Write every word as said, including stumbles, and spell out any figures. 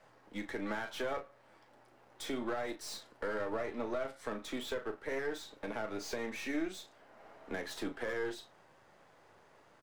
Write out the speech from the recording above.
you can match up two rights, or a right and a left from two separate pairs and have the same shoes, next two pairs.